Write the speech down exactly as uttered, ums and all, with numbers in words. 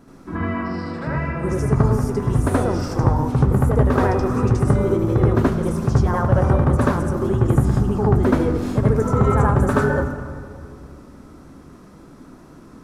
We're supposed to be so strong, instead of fragile creatures who admit their weakness, reaching out for help in times of weakness. We hold it in and pretend it's ours until the